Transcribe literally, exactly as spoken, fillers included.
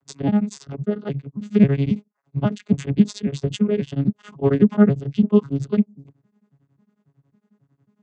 stands like very much contributes to your situation, or you're part of the people who's like